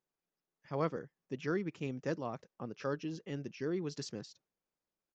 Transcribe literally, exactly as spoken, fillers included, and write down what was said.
However, the jury became deadlocked on the charges and the jury was dismissed.